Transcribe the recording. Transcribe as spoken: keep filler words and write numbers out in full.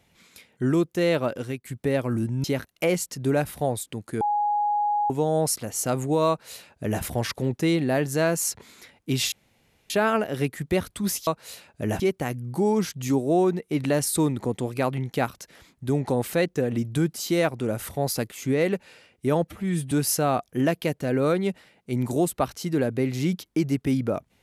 Lothaire récupère le tiers est de la France, donc euh, la Provence, la Savoie, la Franche-Comté, l'Alsace, et Charles récupère tout ce qui est à gauche du Rhône et de la Saône quand on regarde une carte. Donc en fait, les deux tiers de la France actuelle, et en plus de ça, la Catalogne et une grosse partie de la Belgique et des Pays-Bas.